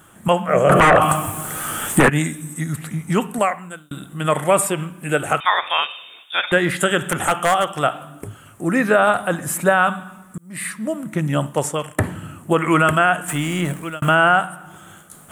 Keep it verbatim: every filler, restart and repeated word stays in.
موضع غلط، يعني يطلع من من الرسم إلى الحقيقة، لا يشتغل في الحقائق لا. ولذا الإسلام مش ممكن ينتصر، والعلماء فيه علماء